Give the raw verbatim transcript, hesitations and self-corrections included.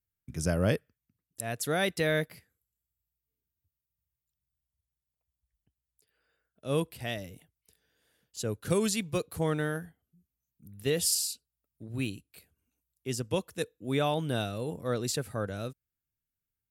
Is that right? That's right, Derek. Okay. So Cozy Book Corner this week is a book that we all know, or at least have heard of.